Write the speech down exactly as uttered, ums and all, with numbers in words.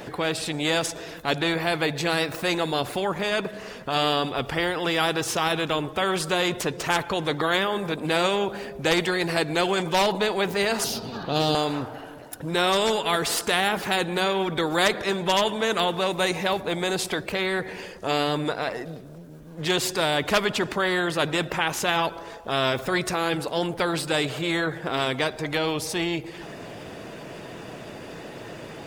Question, yes, I do have a giant thing on my forehead. Um, apparently, I decided on Thursday to tackle the ground. No, Dadrian had no involvement with this. Um, no, our staff had no direct involvement, although they helped administer care. Um, uh, Just uh, covet your prayers. I did pass out uh, three times on Thursday here. Uh, got to go see